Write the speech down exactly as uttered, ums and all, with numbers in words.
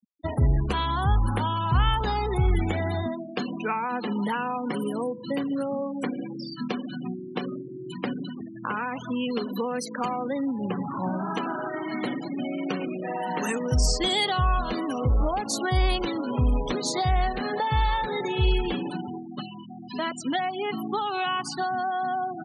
Driving down the open roads, I hear a voice calling me home, where we'll sit on the porch swing and we can share a melody that's made for our soul.